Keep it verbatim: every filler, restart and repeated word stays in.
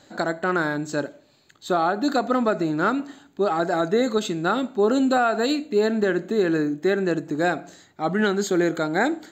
கரெக்டான answer. So அதுக்கப்புறம் பார்த்தீங்கன்னா அது அதே கொஷின் தான், பொருந்தாதை தேர்ந்தெடுத்து எழு தேர்ந்தெடுத்துக அப்படின்னு வந்து சொல்லியிருக்காங்க.